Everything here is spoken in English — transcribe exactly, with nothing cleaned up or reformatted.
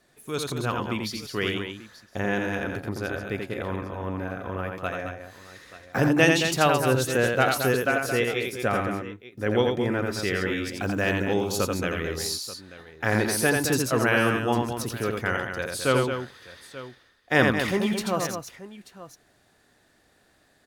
First comes out on B B C Three and becomes a big hit on on uh, on iPlayer. And then she tells us that that's, the, that's it, it's done, there won't be another series, and then all of a sudden there is. And it centres around one particular character. So, Em, can you tell us...